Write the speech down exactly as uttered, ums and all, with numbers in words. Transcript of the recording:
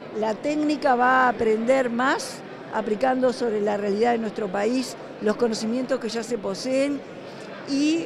La técnica va a aprender más aplicando sobre la realidad de nuestro país los conocimientos que ya se poseen y